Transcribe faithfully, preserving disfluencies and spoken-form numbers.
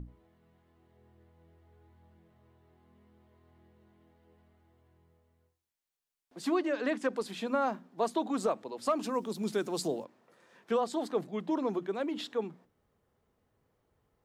Сегодня лекция посвящена Востоку и Западу, в самом широком смысле этого слова. В философском, в культурном, в экономическом.